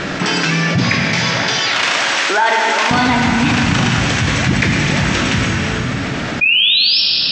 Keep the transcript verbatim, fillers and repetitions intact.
悪く思わないでね。